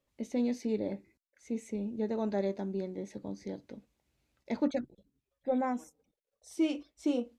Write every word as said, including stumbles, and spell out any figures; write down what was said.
Este año sí iré. Sí, sí, yo te contaré también de ese concierto. Escucha, ¿qué más? Sí, sí,